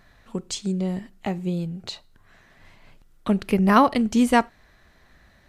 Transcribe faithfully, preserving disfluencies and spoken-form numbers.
Routine erwähnt. Und genau in dieser